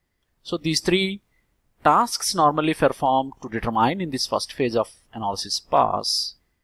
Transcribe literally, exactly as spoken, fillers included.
So these three tasks normally performed to determine in this first phase of analysis pass